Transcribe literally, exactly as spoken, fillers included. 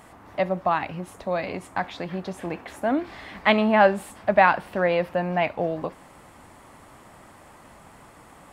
ever bite his toys. Actually, he just licks them, and he has about three of them. They all look